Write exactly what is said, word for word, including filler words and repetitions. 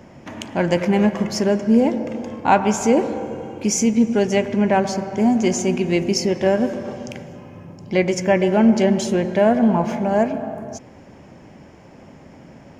और देखने में खूबसूरत भी है। आप इसे किसी भी प्रोजेक्ट में डाल सकते हैं, जैसे कि baby sweater, ladies cardigan, gents sweater, muffler.